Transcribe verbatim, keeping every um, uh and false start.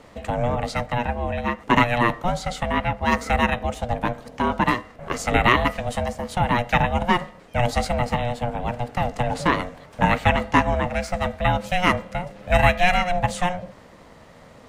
Nuevo presidente de la República para que la concesionaria pueda acceder a recursos del Banco Estado para acelerar la ejecución de estas obras. Hay que recordar, yo no sé si es necesario que se lo recuerde a ustedes, ustedes lo saben, la región está con una crisis de empleo gigante y requiere de inversión